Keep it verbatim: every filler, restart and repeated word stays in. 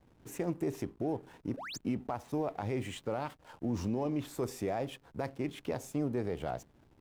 se antecipou e, e passou a registrar os nomes sociais daqueles que assim o desejassem.